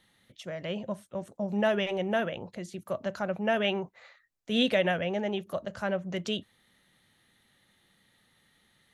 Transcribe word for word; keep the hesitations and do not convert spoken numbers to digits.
really, of, of, of knowing and knowing, because you've got the kind of knowing, the ego knowing, and then you've got the kind of the deep